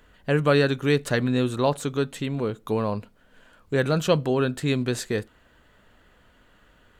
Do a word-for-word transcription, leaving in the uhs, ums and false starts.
Everybody had a great time and there was lots of good teamwork going on. We had lunch on board and tea and biscuit.